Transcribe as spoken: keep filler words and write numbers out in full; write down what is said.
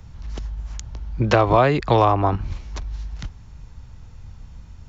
давай лама